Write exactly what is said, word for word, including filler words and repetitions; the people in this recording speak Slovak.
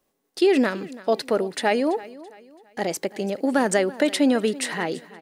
Tiež nám odporúčajú, respektíve uvádzajú pečeňový čaj.